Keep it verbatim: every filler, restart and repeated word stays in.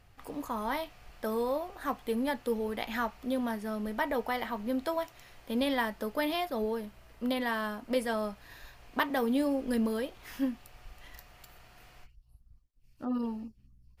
cũng khó ấy. Tớ học tiếng Nhật từ hồi đại học nhưng mà giờ mới bắt đầu quay lại học nghiêm túc ấy. Thế nên là tớ quên hết rồi. Nên là bây giờ bắt đầu như người mới. Ừ.